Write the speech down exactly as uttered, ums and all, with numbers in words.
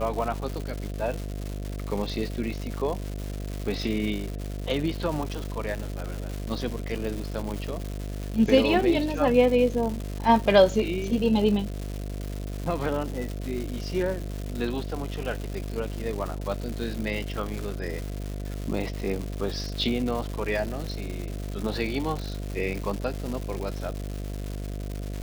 A Guanajuato capital, como si es turístico, pues sí, he visto a muchos coreanos, la verdad. No sé por qué les gusta mucho. ¿En serio? Yo no sabía de eso. Ah, pero sí, sí, sí dime, dime. No, perdón, este, y sí les gusta mucho la arquitectura aquí de Guanajuato, entonces me he hecho amigos de, este, pues chinos, coreanos y pues nos seguimos en contacto, ¿no? Por WhatsApp.